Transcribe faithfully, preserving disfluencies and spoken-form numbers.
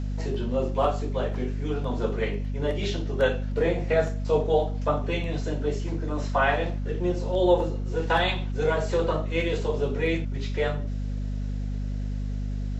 oxygen as blood supply perfusion of the brain. In addition to that, brain has so-called spontaneous and asynchronous firing. That means all of the time there are certain areas of the brain which can